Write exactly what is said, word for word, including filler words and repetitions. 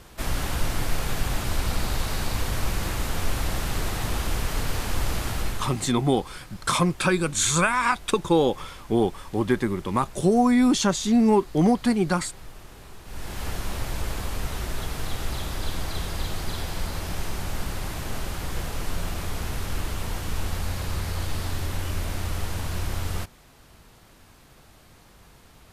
感じのもう艦隊がずらーっとこう出てくると、まあ、こういう写真を表に出す